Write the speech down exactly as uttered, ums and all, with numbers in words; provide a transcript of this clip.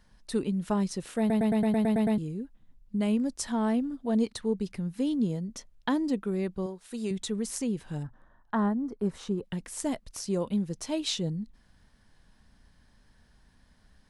To invite a friend, you name a time when it will be convenient and agreeable for you to receive her, and if she accepts your invitation,